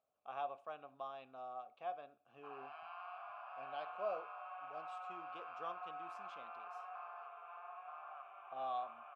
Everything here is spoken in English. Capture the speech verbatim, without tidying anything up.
I have a friend of mine, uh, Kevin, who, and I quote, wants to get drunk and do sea shanties. Um,